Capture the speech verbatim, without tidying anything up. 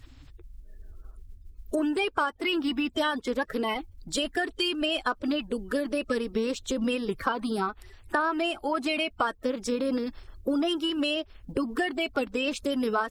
उं'दे पात्रें गी बी ध्यान च रक्खना ऐ। जेकर ते में अपने डुग्गर दे परिवेश च में लिखा दी आं तां में ओह् जेह्ड़े पात्तर जेह्ड़े न उ'नेंगी में डुग्गर दे प्रदेश दे निवासी